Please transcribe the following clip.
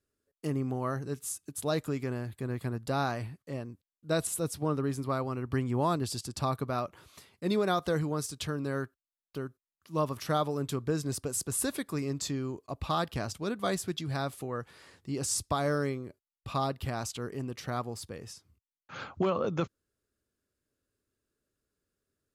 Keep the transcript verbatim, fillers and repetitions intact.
anymore. It's it's likely gonna gonna kind of die, and that's that's one of the reasons why I wanted to bring you on, is just to talk about anyone out there who wants to turn their their love of travel into a business, but specifically into a podcast. What advice would you have for the aspiring podcaster in the travel space? Well, the